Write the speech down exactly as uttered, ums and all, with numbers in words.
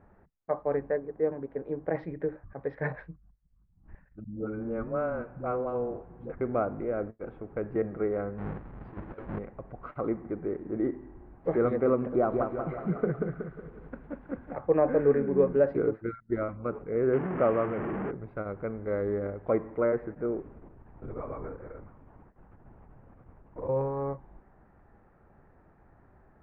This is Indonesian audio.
favoritnya gitu yang bikin impress gitu sampai sekarang? Sebenarnya mah kalau pribadi agak suka genre yang sifatnya apokalip gitu ya. Jadi oh, film-film gitu. Kiamat. Aku nonton dua ribu dua belas itu. Film kiamat, eh saya suka banget gitu. Misalkan kayak Quiet Place itu suka banget ya. Oh.